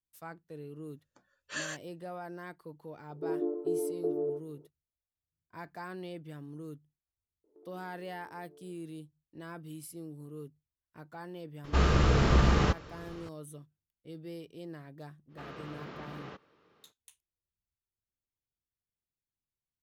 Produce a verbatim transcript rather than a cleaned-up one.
Factory Road na ịgawa n'akụkụ Aba Isengwu Road, Akanu Ibiam Road, tụgharịa aka iri n'Aba Isengwu Road, Akanu Ibiam Road, aka nri ọzọ ebe ị na-aga ga-adị n'aka nri.